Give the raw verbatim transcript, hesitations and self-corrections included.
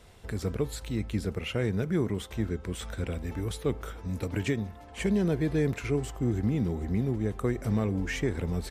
Забродский, які запрашае на беларускі выпуск Рады Białystok. Добрый дзень. Сёння наведаем чужоўскую гміну, гміну, в якой амаль усе грамадскія